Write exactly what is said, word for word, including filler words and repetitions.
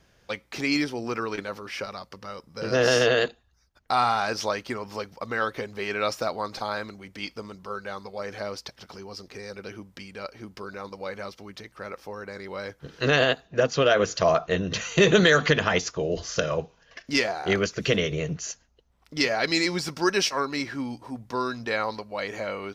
like Canadians will literally never shut up about this. uh, it's like, you know, like America invaded us that one time and we beat them and burned down the White House. Technically, it wasn't Canada who beat up, who burned down the White House, but we take credit for it anyway. That's what I was taught in, in American high school. So yeah, it was the Canadians. Yeah, I mean, it was the British Army who who burned down the White House.